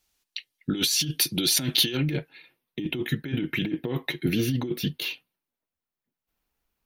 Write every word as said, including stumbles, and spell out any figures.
Le site de Saint-Quirgue est occupé depuis l'époque wisigothique.